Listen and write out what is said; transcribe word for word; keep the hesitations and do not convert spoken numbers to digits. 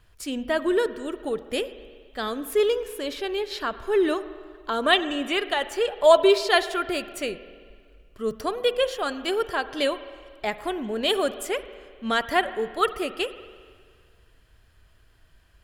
চিন্তাগুলো দূর করতে কাউন্সেলিং সেশনের সাফল্য আমার নিজের কাছেই অবিশ্বাস্য ঠেকছে। প্রথম দিকে সন্দেহ থাকলেও এখন মনে হচ্ছে মাথার ওপর থেকে